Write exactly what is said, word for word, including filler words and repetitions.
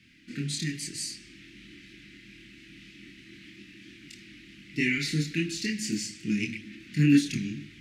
circumstances. There are circumstances like thunderstorm,